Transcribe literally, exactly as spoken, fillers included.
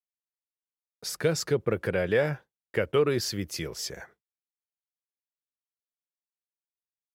Сказка про короля, который светился.